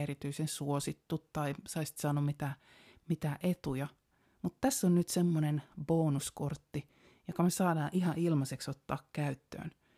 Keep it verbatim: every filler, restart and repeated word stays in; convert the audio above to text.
erityisen suosittu tai saisit saanut mitään, mitään etuja. Mutta tässä on nyt semmoinen bonuskortti, joka me saadaan ihan ilmaiseksi ottaa käyttöön.